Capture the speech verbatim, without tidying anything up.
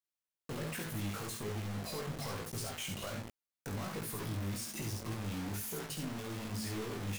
Electric vehicles will be an important part of this action plan. The market for E Vs is booming with thirteen million zero-emission